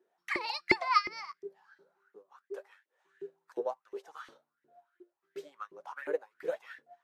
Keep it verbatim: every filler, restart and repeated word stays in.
まったく困った人だ。ピーマンが食べられないくらいで